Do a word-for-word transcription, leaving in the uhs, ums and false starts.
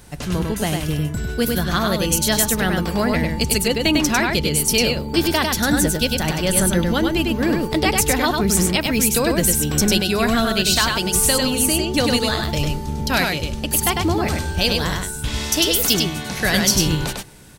Mobile banking. With the holidays just around the corner, it's a good thing Target is too. We've got tons of gift ideas under one big roof and extra helpers in every store this week to make your holiday shopping so easy you'll be laughing. Target. Expect more. Pay less. Tasty. Crunchy.